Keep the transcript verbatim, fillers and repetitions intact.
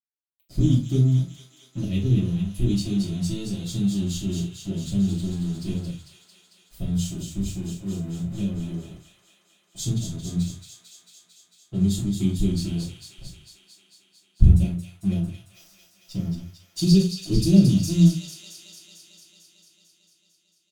可以跟来的人做一些连接的，甚至是网上的这种连接的方式，就是我们要有生产的东西，我们是不是可以做一些喷弹、秒这样子？其实我知道你这